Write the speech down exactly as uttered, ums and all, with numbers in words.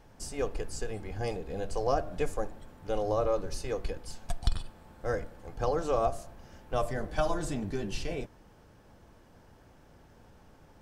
seal kit sitting behind it, and it's a lot different than a lot of other seal kits. All right, impeller's off. Now if your impeller's in good shape,